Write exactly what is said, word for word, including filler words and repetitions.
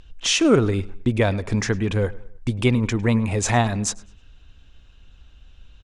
"Surely," began the contributor, beginning to wring his hands.